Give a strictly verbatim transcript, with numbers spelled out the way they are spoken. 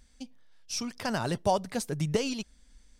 sul canale podcast di Daily